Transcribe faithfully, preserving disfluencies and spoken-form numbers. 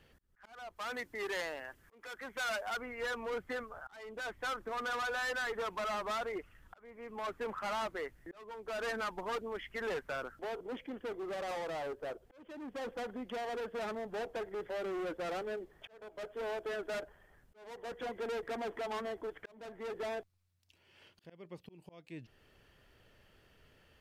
खाना पानी पी रहे हैं। उनका किस तरह अभी ये मौसम आइंदा सर्द होने वाला है ना, इधर बर्फबारी, अभी भी मौसम खराब है, लोगों का रहना बहुत मुश्किल है सर, बहुत मुश्किल से गुजारा हो रहा है सर। वैसे भी सर सर्दी की वजह से हमें बहुत तकलीफ हो रही है सर। हमें छोटे बच्चे होते हैं सर, तो वो बच्चों के लिए कम अज कम हमें कुछ कंबल दिए जाए। खैबर पख्तूनख्वा के